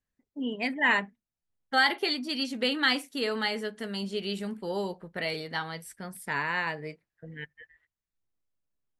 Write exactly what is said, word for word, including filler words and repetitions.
Sim, exato. Claro que ele dirige bem mais que eu, mas eu também dirijo um pouco para ele dar uma descansada. e tudo mais.